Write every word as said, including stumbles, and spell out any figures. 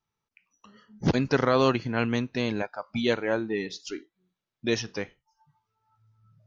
Fue enterrado originalmente en la Capilla Real de St.